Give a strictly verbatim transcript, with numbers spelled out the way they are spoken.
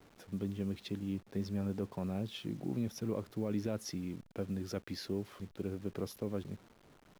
to będziemy chcieli tej zmiany dokonać, głównie w celu aktualizacji pewnych zapisów, niektóre wyprostować,